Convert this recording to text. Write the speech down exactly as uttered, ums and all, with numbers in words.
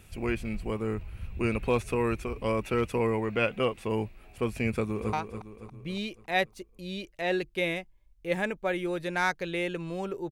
situations, whether we're in a plus ter- uh, territory or we're backed up. So special teams has a, a, a, a, a B H E L के एहन परियोजनाक लेल मूल